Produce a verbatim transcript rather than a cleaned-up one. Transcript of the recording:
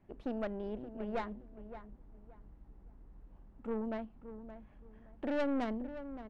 พิมพ์วันนี้หรือยังรู้ไหมเรื่องนั้น